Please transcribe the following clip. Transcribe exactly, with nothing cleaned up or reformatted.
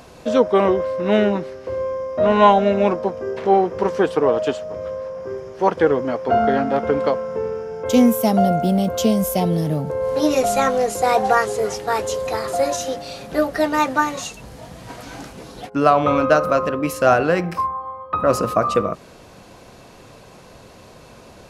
Zic că nu, nu l-am omorât pe, pe profesorul ăla, ce să fac? Foarte rău mi-a părut că i-am dat în cap. Ce înseamnă bine, ce înseamnă rău? Bine înseamnă să ai bani să-ți faci casă și rău că n-ai bani. La un moment dat va trebui să aleg, vreau să fac ceva.